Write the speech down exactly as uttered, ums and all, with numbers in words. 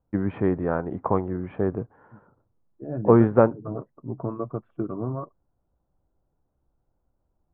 gibi bir şeydi yani. İkon gibi bir şeydi. Yani O yüzden bu konuda katılıyorum ama